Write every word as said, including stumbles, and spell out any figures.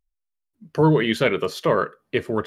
per what you said at the start, if we're